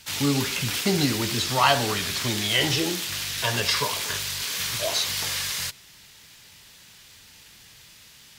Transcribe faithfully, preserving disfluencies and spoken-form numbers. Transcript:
we will continue with this rivalry between the engine and the truck. Awesome.